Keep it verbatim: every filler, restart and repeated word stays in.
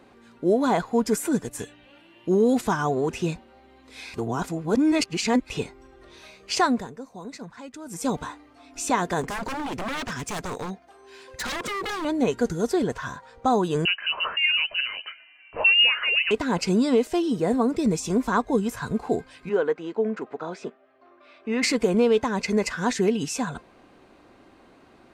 无外乎就四个字：无法无天。鲁阿福闻那是山天，上敢跟皇上拍桌子叫板，下敢跟宫里的妈打架斗殴。朝中官员哪个得罪了他，报应。大臣因为非议阎王殿的刑罚过于残酷，惹了嫡公主不高兴，于是给那位大臣的茶水里下了